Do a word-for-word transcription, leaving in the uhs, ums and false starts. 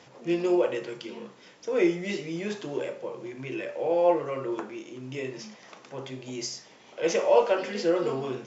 we know what they're talking about so when we we used to work airport we meet like all around the world be it Indians Portuguese let's say all countries around the world